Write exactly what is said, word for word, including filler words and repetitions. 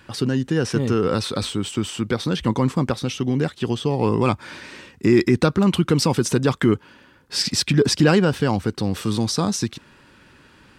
personnalité à, cette, oui. à, à ce, ce, ce personnage qui est encore une fois un personnage secondaire qui ressort, euh, voilà. Et, et t'as plein de trucs comme ça en fait, c'est-à-dire que ce qu'il, ce qu'il arrive à faire en fait en faisant ça, c'est qu'il